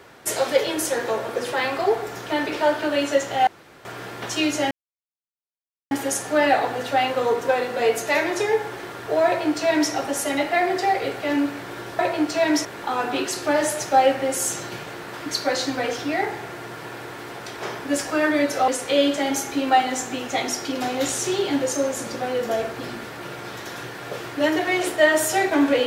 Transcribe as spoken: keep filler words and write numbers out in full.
of the incircle of the triangle can be calculated as two times the square of the triangle divided by its perimeter, or in terms of the semi-perimeter, it can or in terms uh, be expressed by this expression right here. The square root of is a times p minus b times p minus c, and this all is divided by p. Then there is the circumradius